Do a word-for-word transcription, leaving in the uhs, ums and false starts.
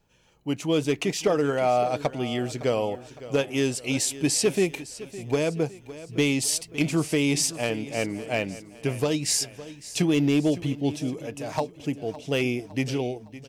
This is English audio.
which was a Kickstarter uh, a couple of years ago that is a specific web-based interface and, and, and device to enable people to uh, to help people play digital